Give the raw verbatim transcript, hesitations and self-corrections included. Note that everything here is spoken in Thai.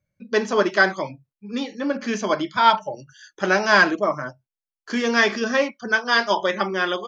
เป็นสวัสดิการของนี่นี่มันคือสวัสดิภาพของพนักงานหรือเปล่าฮะคือยังไงคือให้พนักงานออกไปทำงานแล้วก็